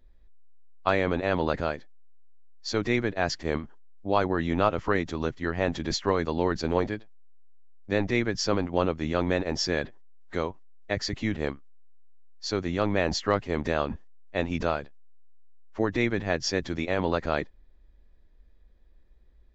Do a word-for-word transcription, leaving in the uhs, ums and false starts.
I am an Amalekite. So David asked him, Why were you not afraid to lift your hand to destroy the Lord's anointed? Then David summoned one of the young men and said, Go, execute him. So the young man struck him down, and he died. For David had said to the Amalekite,